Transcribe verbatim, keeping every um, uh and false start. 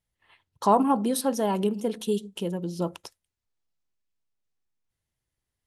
قوامها بيوصل زي عجينة الكيك كده بالظبط.